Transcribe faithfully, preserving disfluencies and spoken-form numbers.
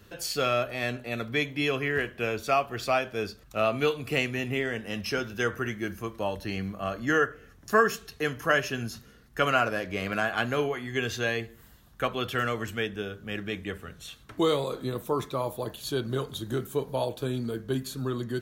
That's, uh, and, and a big deal here at uh, South Forsyth as uh, Milton came in here and, and showed that they're a pretty good football team. Uh, your first impressions coming out of that game, and I, I know what you're going to say. A couple of turnovers made the made a big difference. Well, you know, first off, like you said, Milton's a good football team. They beat some really good